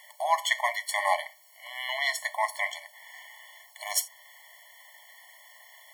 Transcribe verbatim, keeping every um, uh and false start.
Orice condiționare. Nu este constrângere.